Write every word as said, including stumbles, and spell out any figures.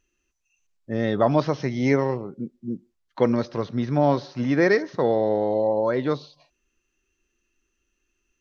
Eh, ¿vamos a seguir con nuestros mismos líderes o ellos?